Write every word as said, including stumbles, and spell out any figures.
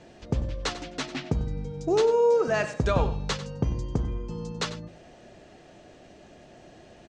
Woo, that's dope.